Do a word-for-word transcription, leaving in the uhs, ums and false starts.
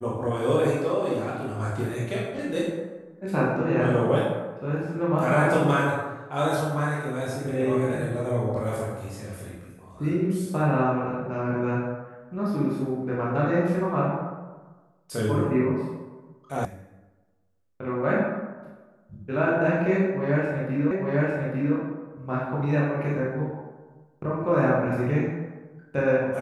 los proveedores y todo, y ya tú nada más tienes que aprender. Exacto, ya. Pero bueno, Entonces lo más ahora estos fácil. manes, ahora son manes que van a decir que no van a tener plata para comprar la franquicia de Felipe. Joda. Sin palabras, la verdad. No, su, su demanda le se mamaron, por Seguro. Dios. Ah, Pero bueno, yo la verdad es que voy a ver si me pido, voy a ver si me pido más comida porque tengo tronco de hambre, así que te dejo.